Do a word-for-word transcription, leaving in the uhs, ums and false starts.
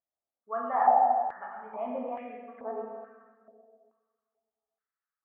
ولا بقى بيتعمل يعني الفترة دي؟